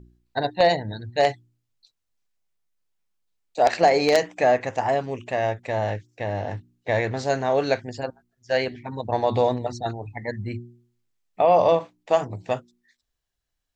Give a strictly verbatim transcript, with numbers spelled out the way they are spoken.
انا فاهم انا فاهم كأخلاقيات ك... كتعامل ك... ك... ك... ك مثلا هقول لك مثال زي محمد رمضان مثلا والحاجات دي. اه اه فاهمك فاهم.